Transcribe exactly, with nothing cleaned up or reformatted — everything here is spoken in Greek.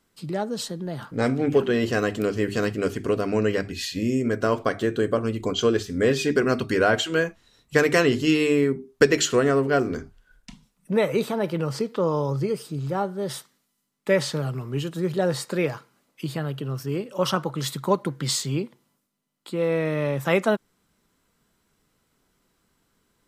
χιλιάδες εννέα. Να μην πω το είχε ανακοινωθεί, είχε ανακοινωθεί πρώτα μόνο για πι σι, μετά όχι πακέτο, υπάρχουν και κονσόλες στη μέση, πρέπει να το πειράξουμε. Είχαν κάνει εκεί πέντε έξι χρόνια να το βγάλουν. Ναι, είχε ανακοινωθεί το δύο χιλιάδες τέσσερα νομίζω, το δύο χιλιάδες τρία είχε ανακοινωθεί ως αποκλειστικό του πι σι και θα ήταν